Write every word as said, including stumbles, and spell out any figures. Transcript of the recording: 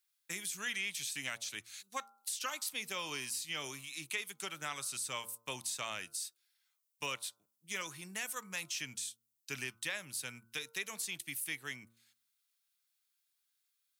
He was really interesting, actually. What strikes me, though, is, you know, he, he gave a good analysis of both sides. But, you know, he never mentioned the Lib Dems, and they, they don't seem to be figuring